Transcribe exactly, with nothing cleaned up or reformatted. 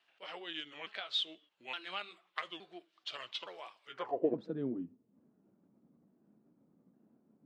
waxa weeye nimankaasu waa niman cadowgu jarajaro ah ay dadka ku qabsadeen weey